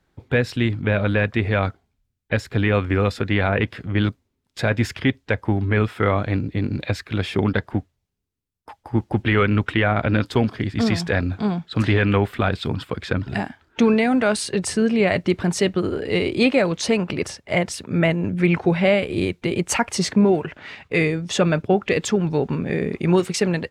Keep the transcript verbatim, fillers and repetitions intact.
påpasselig ved at lade det her eskalere videre, så de har ikke vil tage de skridt, der kunne medføre en, en eskalation, der kunne, kunne, kunne blive en nuklear, en atomkrig i mm. sidste ende, mm. som de her no-fly zones for eksempel. Ja. Du nævnte også tidligere, at det i princippet øh, ikke er utænkeligt, at man ville kunne have et, et taktisk mål, øh, som man brugte atomvåben øh, imod, for eksempel